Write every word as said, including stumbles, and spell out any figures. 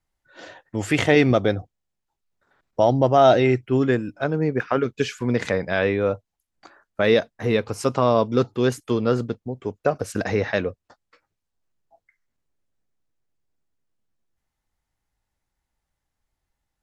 وفي خاين ما بينهم. فهم بقى ايه طول الانمي بيحاولوا يكتشفوا مين الخاين. ايوه. فهي هي قصتها بلوت تويست وناس بتموت وبتاع، بس لا هي حلوه.